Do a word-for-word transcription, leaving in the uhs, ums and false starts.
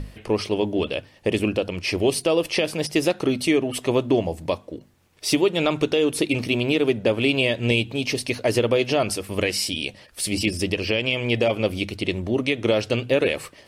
прошлого года, результатом чего стало, в частности, закрытие Русского дома в Баку. Сегодня нам пытаются инкриминировать давление на этнических азербайджанцев в России в связи с задержанием недавно в Екатеринбурге граждан эр эф,